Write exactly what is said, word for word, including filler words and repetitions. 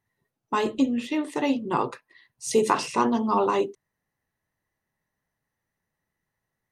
Mae unrhyw ddraenog sydd allan yng ngolau